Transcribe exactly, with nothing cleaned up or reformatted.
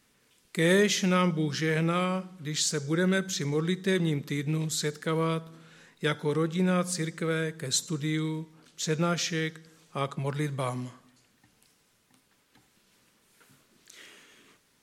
Kéž nám Bůh žehná, když se budeme při modlitevním týdnu setkávat jako rodina církve ke studiu, přednášek a k modlitbám.